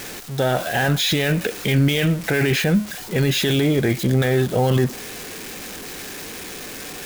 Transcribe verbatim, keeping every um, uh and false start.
The ancient Indian tradition initially recognized only